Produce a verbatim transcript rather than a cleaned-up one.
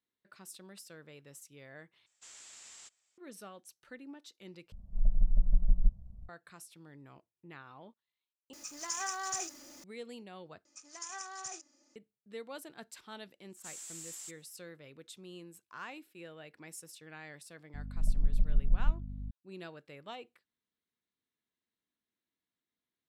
customer survey this year. Results pretty much indicate our customer know now really know what it, there wasn't a ton of insight from this year's survey, which means I feel like my sister and I are serving our customers really well. We know what they like.